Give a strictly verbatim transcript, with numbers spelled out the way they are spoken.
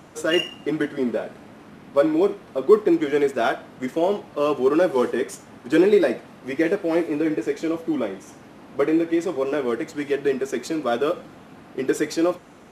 side in between that. One more, a good conclusion is that we form a Voronoi vertex. Generally, like we get a point in the intersection of two lines, but in the case of Voronoi vertex, we get the intersection by the intersection of